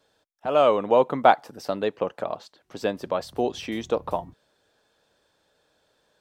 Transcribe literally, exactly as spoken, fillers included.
Hello and welcome back to the Sunday Podcast, presented by sports shoes dot com.